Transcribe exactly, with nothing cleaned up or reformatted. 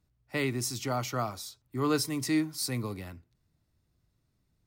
Hey, this is Josh Ross. You're listening to Single Again.